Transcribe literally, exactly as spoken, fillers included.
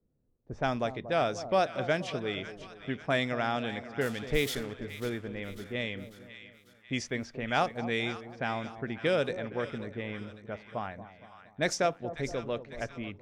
to sound like it does, but eventually, through playing around and experimentation, which is really the name of the game, these things came out and they sound pretty good and work in the game just fine. Next up, we'll take a look at the